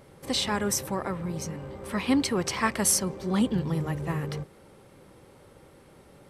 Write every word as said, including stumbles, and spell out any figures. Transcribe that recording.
The shadows for a reason. For him to attack us so blatantly like that.